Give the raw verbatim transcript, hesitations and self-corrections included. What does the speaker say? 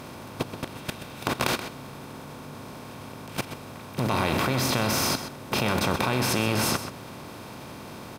The High Priestess, Cancer Pisces,